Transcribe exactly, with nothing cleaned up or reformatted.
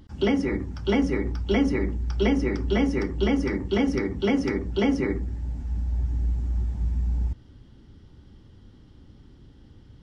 lizard, lizard, lizard, lizard, lizard, lizard, lizard, lizard, lizard.